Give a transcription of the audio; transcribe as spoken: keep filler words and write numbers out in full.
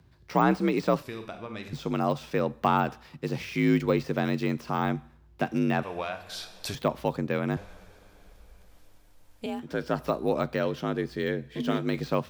Trying to make yourself feel better by making someone else feel bad is a huge waste of energy and time that never works. So stop fucking doing it. Yeah. That's, that's what a girl was trying to do to you. She's mm-hmm. trying to make herself